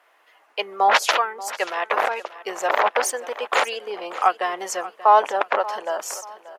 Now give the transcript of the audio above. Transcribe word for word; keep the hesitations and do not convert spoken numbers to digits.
In most ferns, gametophyte is a photosynthetic free-living organism called a prothallus.